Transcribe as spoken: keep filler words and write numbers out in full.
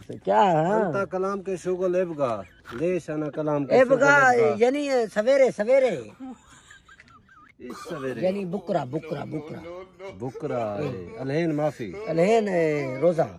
तो क्या है कलाम के शुगल एबगा देश आना कलाम के एबगा यानी सवेरे सवेरे इस सवेरे यानी बुकरा बुकरा बुकरा बुकरा अलहन माफी अलहन रोजा